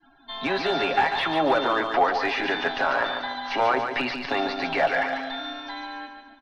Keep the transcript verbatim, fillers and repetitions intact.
Using the actual weather reports issued at the time, Floyd pieced things together.